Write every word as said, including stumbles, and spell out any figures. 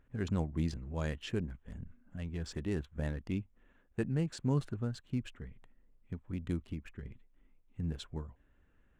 There's no reason why it shouldn't have been. I guess it is vanity that makes most of us keep straight, if we do keep straight in this world.